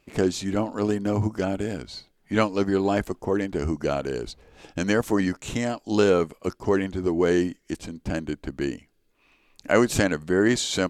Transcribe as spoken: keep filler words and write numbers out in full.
because you don't really know who God is. You don't live your life according to who God is. And therefore, you can't live according to the way it's intended to be. I would say in a very simple